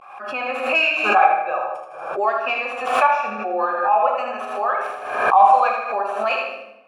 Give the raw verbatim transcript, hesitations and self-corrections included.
Canvas page that I've built, or Canvas discussion board, all within this course. Also a course link